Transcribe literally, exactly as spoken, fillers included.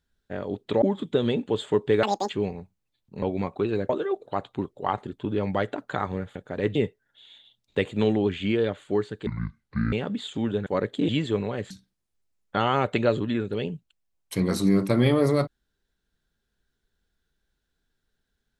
É, o Tron curto também, pô, se for pegar tipo, um, alguma coisa, né? Qual é o quatro por quatro e tudo, é um baita carro, né? Cara, é de tecnologia e a força que ele tem é absurda, né? Fora que é diesel, não é? Ah, tem gasolina também? Tem gasolina também, mas não é